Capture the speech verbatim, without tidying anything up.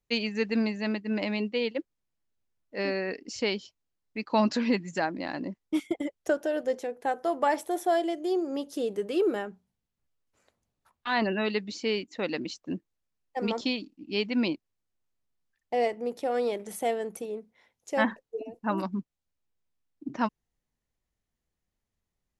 izledim mi izlemedim mi emin değilim. Ee, şey bir kontrol edeceğim yani. Totoro da çok tatlı. O başta söylediğim Mickey'di değil mi? Aynen öyle bir şey söylemiştin. Tamam. Mickey yedi mi? Evet, Mickey on yedi, on yedi. Heh, Çok güzel. tamam. Tamam.